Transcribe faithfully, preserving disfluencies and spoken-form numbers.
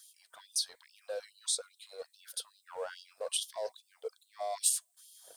you've got to, but you know you're so keen, you've taught your own, not just Falcon, but Garth,